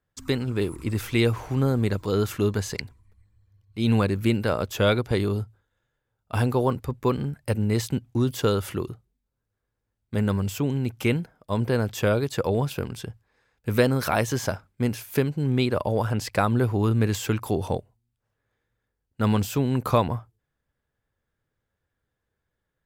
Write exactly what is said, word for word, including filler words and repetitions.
spindelvæv i det flere hundrede meter brede flodbassin. Lige nu er det vinter- og tørkeperiode, og han går rundt på bunden af den næsten udtørrede flod. Men når monsunen igen omdanner tørke til oversvømmelse, vil vandet rejse sig mindst femten meter over hans gamle hoved med det sølvgrå hår. Når monsunen kommer,